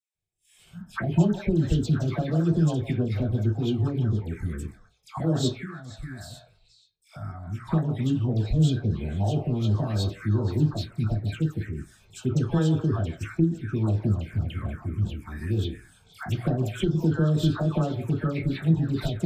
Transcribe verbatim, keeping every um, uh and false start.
I can't say that since I thought everything else was better before we went into opioids. However, Seventh Regional Pain Program, also known as R S P O, reflex infectiosity, which requires you how to treat if you're lucky enough to have the vaccine. Besides physical therapy, psychological therapy, antidepressants,